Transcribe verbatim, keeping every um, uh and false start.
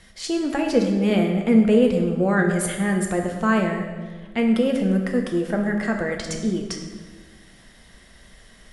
She invited him in and bade him warm his hands by the fire, and gave him a cookie from her cupboard to eat.